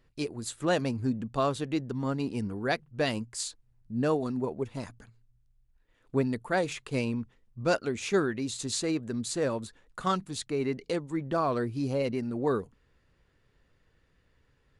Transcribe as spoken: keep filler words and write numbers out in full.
It was Fleming who deposited the money in the wrecked banks, knowing what would happen. When the crash came, Butler's sureties, to save themselves, confiscated every dollar he had in the world.